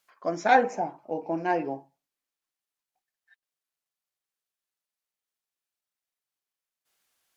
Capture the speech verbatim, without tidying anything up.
¿Con salsa o con algo?